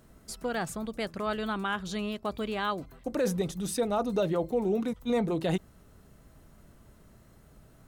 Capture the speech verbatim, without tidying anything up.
Exploração do petróleo na margem equatorial. O presidente do Senado, Davi Alcolumbre, lembrou que a